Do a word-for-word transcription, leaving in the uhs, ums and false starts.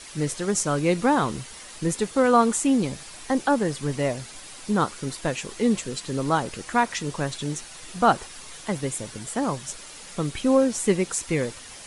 Mister Rasselyer-Brown, Mister Furlong Senior, and others were there, not from special interest in the light or traction questions, but, as they said themselves, from pure civic spirit.